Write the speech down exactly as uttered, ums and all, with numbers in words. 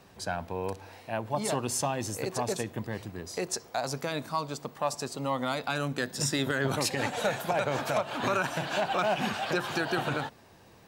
example, uh, what yeah. sort of size is the it's, prostate it's, compared to this? It's, as a gynecologist, the prostate's an organ I, I don't get to see very much. Okay, I hope not. but, uh, but they're, they're different.